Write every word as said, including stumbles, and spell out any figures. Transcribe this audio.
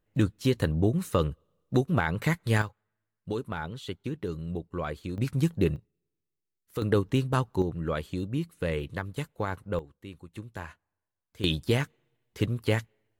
được chia thành bốn phần, bốn mảng khác nhau. Mỗi mảng sẽ chứa đựng một loại hiểu biết nhất định. Phần đầu tiên bao gồm loại hiểu biết về năm giác quan đầu tiên của chúng ta: thị giác, thính giác,